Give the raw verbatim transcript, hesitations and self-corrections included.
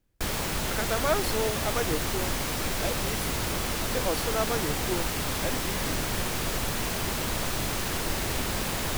Akatamanso abanyekuo N D C the Osun abanyekuo N D P